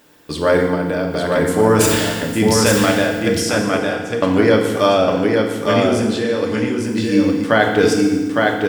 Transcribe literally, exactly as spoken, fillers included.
was writing my dad back and forth. He'd send my dad. He'd send my dad. Um, we have. Uh, we have. Uh, when he was in jail. When he was in jail, he practiced. He practiced.